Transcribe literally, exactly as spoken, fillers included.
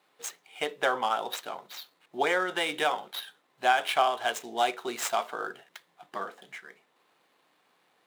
hit their milestones. Where they don't, that child has likely suffered a birth injury.